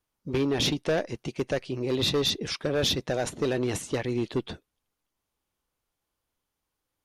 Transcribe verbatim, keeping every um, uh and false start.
Behin hasita, etiketak ingelesez, euskaraz eta gaztelaniaz jarri ditut.